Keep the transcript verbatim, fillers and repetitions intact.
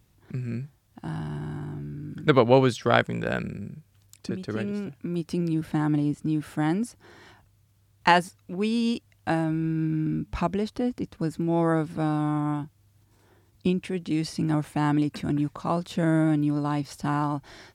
Mm-hmm. Um, no, but what was driving them to, meeting, to register? Meeting new families, new friends. As we um, published it, it was more of uh, introducing our family to a new culture, a new lifestyle.